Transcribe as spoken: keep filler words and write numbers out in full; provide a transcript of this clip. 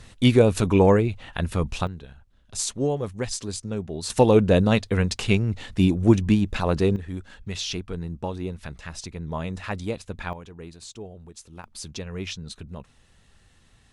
eager for glory and for plunder. A swarm of restless nobles followed their knight-errant king, the would-be paladin who, misshapen in body and fantastic in mind, had yet the power to raise a storm which the lapse of generations could not